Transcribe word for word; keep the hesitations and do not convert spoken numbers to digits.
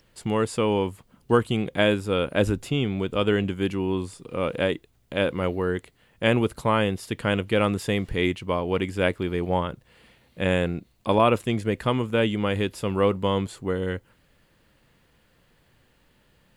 It's more so of working as a as a team with other individuals uh, at at my work and with clients to kind of get on the same page about what exactly they want. And a lot of things may come of that. You might hit some road bumps where